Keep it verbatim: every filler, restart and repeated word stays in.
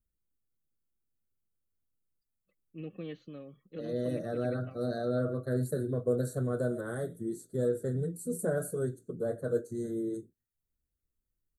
Não conheço, não. Eu não sou É, muito fã ela de era, metal. ela, ela era vocalista de uma banda chamada Nightwish, que fez muito sucesso, aí, tipo, década de